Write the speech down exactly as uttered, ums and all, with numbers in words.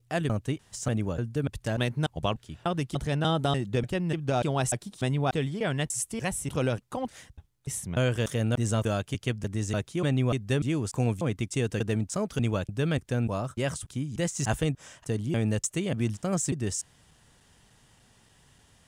alimenté sans Maniwal de Mapitan. Maintenant, on parle qui part des entraînants dans de qui ont acquis Maniwal atelier un assisté raciste contre leur compte. Un entraîneur des hockey équipe de des hockey au Maniwal de aux conviés ont été tirés de centre Maniwal de Macton War hier qui d'assister afin d'atelier un assisté habilitant de